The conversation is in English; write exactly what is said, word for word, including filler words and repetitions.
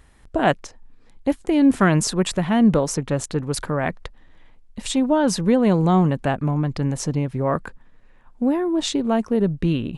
But if the inference which the handbill suggested was correct, if she was really alone at that moment in the city of York, where was she likely to be